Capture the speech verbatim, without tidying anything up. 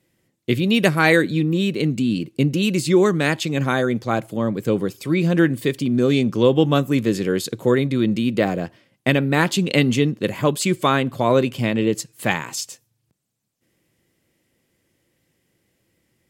If you need to hire, you need Indeed. Indeed is your matching and hiring platform with over three hundred fifty million global monthly visitors, according to Indeed data, and a matching engine that helps you find quality candidates fast.